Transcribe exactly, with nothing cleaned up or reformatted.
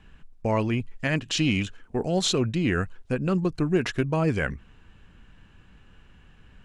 Barley and cheese were all so dear that none but the rich could buy them.